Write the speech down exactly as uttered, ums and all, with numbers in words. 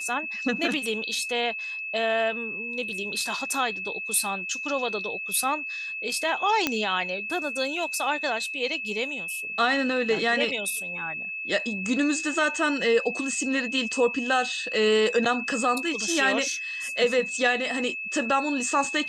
sen ne bileyim işte e, ne bileyim işte Hatay'da da okusan, Çukurova'da da okusan işte aynı yani. Tanıdığın yoksa arkadaş bir yere giremiyorsun. Aynen öyle. Yani Yani giremiyorsun yani. ya, günümüzde zaten e, okul isimleri değil torpiller e, önem kazandığı için yani Konuşuyor. evet yani hani tabii ben bunu lisanstayken